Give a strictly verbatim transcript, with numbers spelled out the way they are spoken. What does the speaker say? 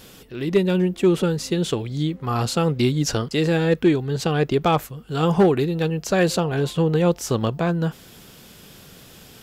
雷电将军就算先手一，马上叠一层，接下来队友们上来叠 buff， 然后雷电将军再上来的时候呢，要怎么办呢？